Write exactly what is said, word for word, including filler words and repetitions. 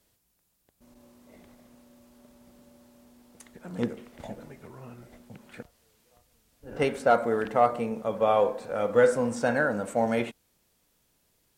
Can I make, it, a, can I make a run? Sure. The tape stop, we were talking about uh, Breslin Center and the formation